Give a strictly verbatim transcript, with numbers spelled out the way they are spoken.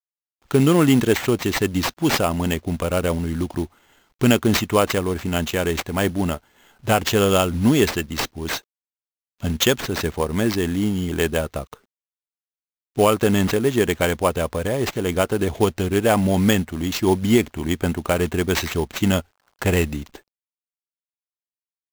Când unul dintre soți este dispus să amâne cumpărarea unui lucru până când situația lor financiară este mai bună, dar celălalt nu este dispus, încep să se formeze liniile de atac. O altă neînțelegere care poate apărea este legată de hotărârea momentului și obiectului pentru care trebuie să se obțină credit.